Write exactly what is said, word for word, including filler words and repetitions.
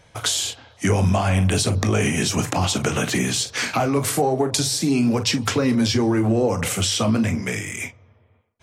Your mind is ablaze with possibilities. I look forward to seeing what you claim as your reward for summoning me.